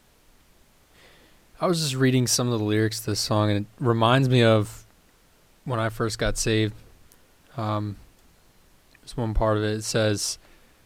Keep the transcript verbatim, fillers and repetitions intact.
I was just reading some of the lyrics to this song, and it reminds me of when I first got saved. Um, there's one part of it. It says,